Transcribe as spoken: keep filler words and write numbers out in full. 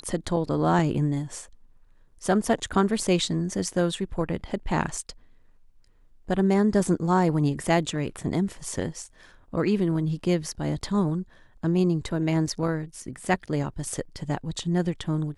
Watts had told a lie in this. Some such conversations as those reported had passed. But a man doesn't lie when he exaggerates an emphasis, or even when he gives by a tone a meaning to a man's words exactly opposite to that which another tone would